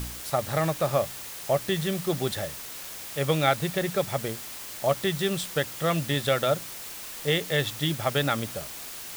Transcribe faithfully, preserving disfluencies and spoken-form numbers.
साधारणतः ऑटिज्म को बुझाए एवं आधिकारिक भावे autism spectrum disorder A S D भावे नामित।